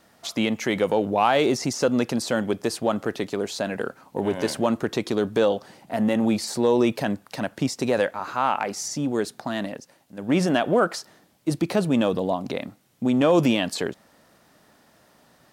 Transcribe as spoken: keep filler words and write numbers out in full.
The intrigue of, oh, why is he suddenly concerned with this one particular senator or with mm. this one particular bill? And then we slowly can kind of piece together, aha, I see where his plan is. And the reason that works is because we know the long game. We know the answers.